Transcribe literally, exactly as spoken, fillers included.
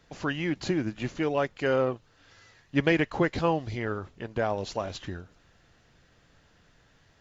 For you, too, did you feel like uh, you made a quick home here in Dallas last year?